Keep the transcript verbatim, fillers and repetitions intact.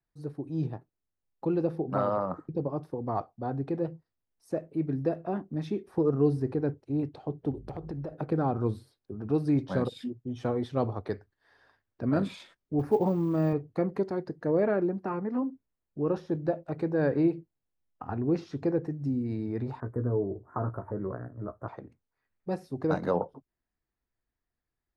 فوقيها. كل ده فوق بعض، اه. في طبقات فوق بعض. بعد كده سقي بالدقة ماشي فوق الرز كده، ت- ايه تحط تحط الدقة كده على الرز، الرز يتشرب ماشي. يشربها كده. تمام. ماشي. وفوقهم آه، كام قطعة الكوارع اللي انت عاملهم، ورش الدقة كده ايه على الوش كده، تدي ريحة كده وحركة حلوة يعني، لقطة حلوة. بس وكده. جو.